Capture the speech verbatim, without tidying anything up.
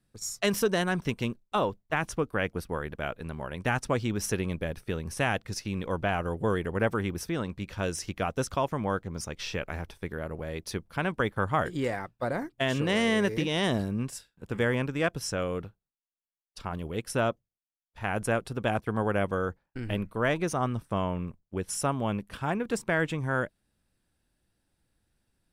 And so then I'm thinking, oh, that's what Greg was worried about in the morning. That's why he was sitting in bed feeling sad because he, or bad or worried or whatever he was feeling, because he got this call from work and was like, shit, I have to figure out a way to kind of break her heart. Yeah, but actually... And then at the end, at the very end of the episode, Tanya wakes up, pads out to the bathroom or whatever, mm-hmm. and Greg is on the phone with someone kind of disparaging her.